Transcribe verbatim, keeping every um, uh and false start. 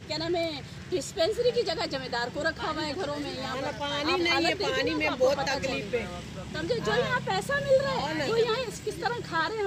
क्या नाम है, डिस्पेंसरी की जगह जमींदार को रखा हुआ है घरों में। यहाँ पर पानी नहीं है, पानी में बहुत तकलीफ है, समझे। जो यहाँ पैसा मिल रहा है, जो यहाँ किस तरह खा रहे हैं।